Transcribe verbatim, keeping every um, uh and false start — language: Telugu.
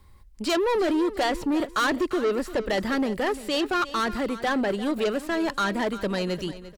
జమ్మూ మరియు కాశ్మీర్ ఆర్థిక వ్యవస్థ ప్రధానంగా సేవా ఆధారిత మరియు వ్యవసాయ ఆధారితమైనది.